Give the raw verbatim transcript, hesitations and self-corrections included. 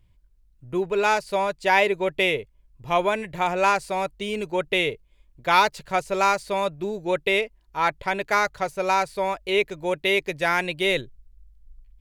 डुबला सँ चारि गोटे, भवन ढहला सँ तीन गोटे, गाछ खसला सँ दू गोटे आ ठनका खसला सँ एक गोटेक जान गेल।